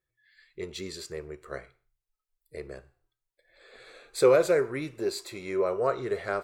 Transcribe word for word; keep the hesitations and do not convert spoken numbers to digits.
In Jesus' name we pray. Amen. So as I read this to you, I want you to have